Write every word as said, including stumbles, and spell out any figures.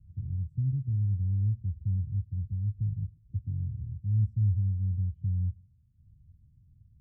It seems like a lot of our work is kind of at the back end, if you will. Like once I have the addiction,